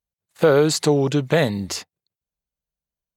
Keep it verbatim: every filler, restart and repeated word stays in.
First order bend.